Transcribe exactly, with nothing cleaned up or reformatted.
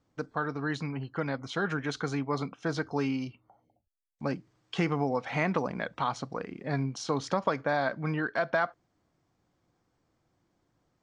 that part of the reason he couldn't have the surgery just because he wasn't physically, like, capable of handling it, possibly. And so stuff like that, when you're at that